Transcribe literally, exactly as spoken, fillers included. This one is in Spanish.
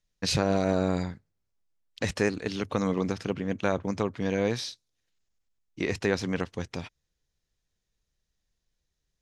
Esa, este es el- cuando me preguntaste la, primer- la pregunta por primera vez, y esta iba a ser mi respuesta.